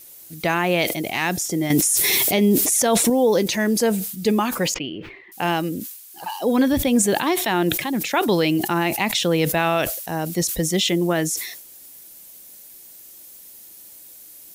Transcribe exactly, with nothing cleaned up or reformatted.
diet and abstinence and self-rule in terms of democracy. Um, one of the things that I found kind of troubling, uh, actually, about uh, this position was